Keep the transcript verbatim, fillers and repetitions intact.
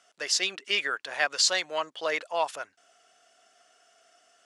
They seemed eager to have the same one played often.